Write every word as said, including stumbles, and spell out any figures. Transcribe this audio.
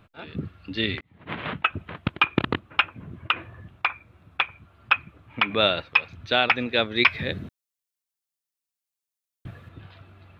जी बस बस चार दिन का ब्रेक है।